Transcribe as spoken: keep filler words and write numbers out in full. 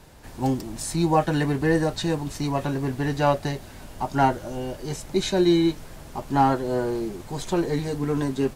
এবং sea water level বেড়ে যাচ্ছে এবং সি ওয়াটার লেভেল বেড়ে যাওয়াতে আপনার স্পেশালি আপনার কোস্টাল এরিয়াগুলো যে